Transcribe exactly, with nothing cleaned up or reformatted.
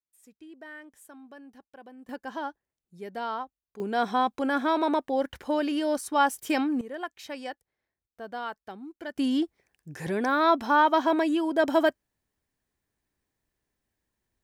सिटीब्याङ्क्-सम्बन्धप्रबन्धकः यदा पुनः पुनः मम पोर्टफ़ोलियोस्वास्थ्यं निरलक्षयत् तदा तं प्रति घृणाभावः मयि उदभवत्।